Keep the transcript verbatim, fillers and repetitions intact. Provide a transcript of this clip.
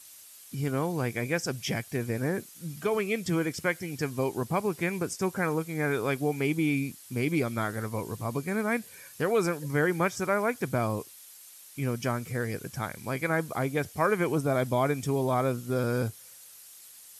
you know, like, I guess objective in it, going into it expecting to vote Republican, but still kind of looking at it like, well, maybe, maybe I'm not going to vote Republican. And I, there wasn't very much that I liked about, you know, John Kerry at the time. Like, and I, I guess part of it was that I bought into a lot of the,